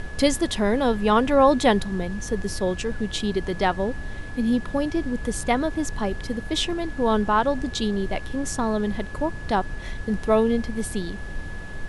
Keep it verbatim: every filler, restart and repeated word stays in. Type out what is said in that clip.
"'Tis the turn of yonder old gentleman," said the soldier who cheated the devil, and he pointed with the stem of his pipe to the fisherman who unbottled the genie that King Solomon had corked up and thrown into the sea.